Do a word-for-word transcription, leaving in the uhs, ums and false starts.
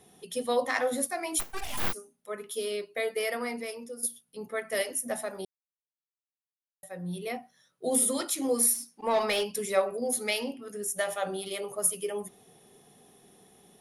e que voltaram justamente por isso, porque perderam eventos importantes da família, da família. Os últimos momentos de alguns membros da família não conseguiram